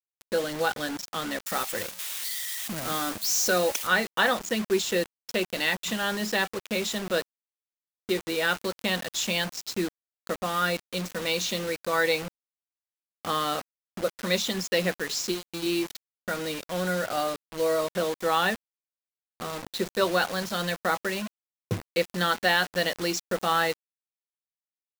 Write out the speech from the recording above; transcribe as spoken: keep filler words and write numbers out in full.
filling wetlands on their property. Right. Um, so I, I don't think we should take an action on this application, but give the applicant a chance to provide information regarding uh, what permissions they have received from the owner of Laurel Hill Drive um, to fill wetlands on their property. If not that, then at least provide